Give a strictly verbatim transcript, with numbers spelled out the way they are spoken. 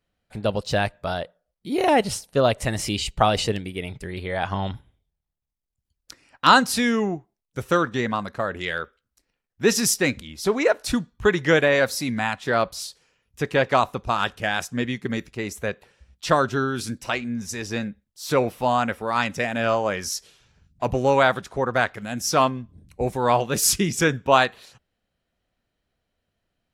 I can double check, but yeah, I just feel like Tennessee should, probably shouldn't be getting three here at home. On to the third game on the card here. This is stinky. So we have two pretty good A F C matchups to kick off the podcast. Maybe you can make the case that Chargers and Titans isn't so fun if Ryan Tannehill is a below average quarterback and then some overall this season. But